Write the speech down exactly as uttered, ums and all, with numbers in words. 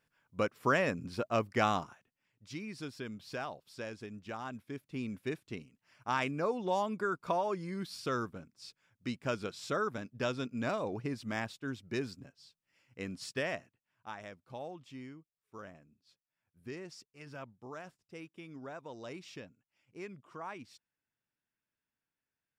but friends of God. Jesus himself says in John fifteen fifteen, I no longer call you servants, because a servant doesn't know his master's business. Instead, I have called you friends. This is a breathtaking revelation. In Christ,